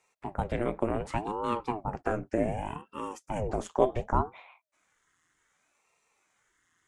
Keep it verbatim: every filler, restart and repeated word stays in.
Continúo con un seguimiento importante este endoscópico